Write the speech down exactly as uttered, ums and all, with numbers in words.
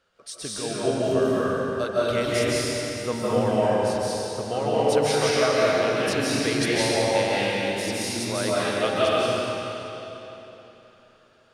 to go over against the Marlins. The Marlins have struck out their opponents in baseball, and it seems like